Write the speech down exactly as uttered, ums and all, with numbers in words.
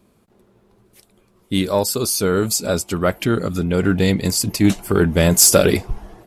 He also serves as director of the Notre Dame Institute for Advanced Study.